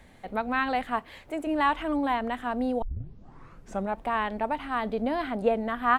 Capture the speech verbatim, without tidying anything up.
มากๆเลยค่ะจริงๆแล้วทางโรงแรมนะคะมีสำหรับการรับประทานดินเนอร์อาหารเย็นนะคะ